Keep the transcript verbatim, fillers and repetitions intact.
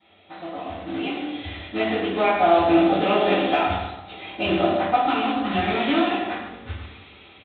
Bien, veinticuatro que nosotros realizamos. Entonces pasamos a la raya mayor.